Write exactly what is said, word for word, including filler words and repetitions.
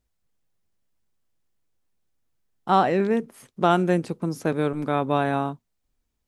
Aa evet. Ben de en çok onu seviyorum galiba ya.